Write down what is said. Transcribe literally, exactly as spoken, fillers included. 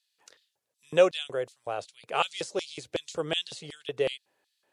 No downgrade from last week. Obviously, he's been tremendous year to date.